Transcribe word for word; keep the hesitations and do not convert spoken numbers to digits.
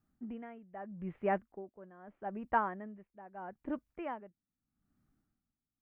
ದಿನ ಇದ್ದಾಗ ಬಿಸಿಯಾದ ಕೋಕೋನ ಸವಿತಾ ಆನಂದಿಸಿದಾಗ ತೃಪ್ತಿ ಆಗುತ್ತೆ.